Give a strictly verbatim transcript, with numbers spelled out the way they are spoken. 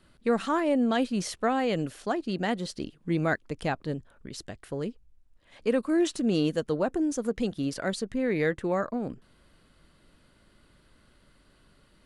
"Your high and mighty, spry and flighty Majesty," remarked the captain respectfully, "it occurs to me that the weapons of the Pinkies are superior to our own."